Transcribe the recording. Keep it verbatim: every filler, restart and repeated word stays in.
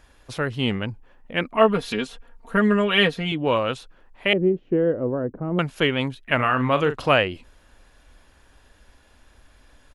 are human, and Arbaces, criminal as he was, had his share of our common feelings and our mother clay.